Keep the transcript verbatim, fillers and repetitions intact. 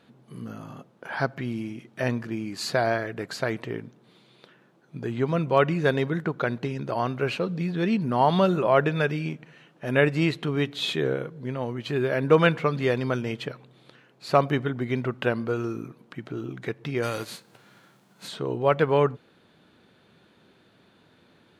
uh, happy, angry, sad, excited. The human body is unable to contain the onrush of these very normal, ordinary energies to which, uh, you know, which is endowment from the animal nature. Some people begin to tremble, people get tears. So what about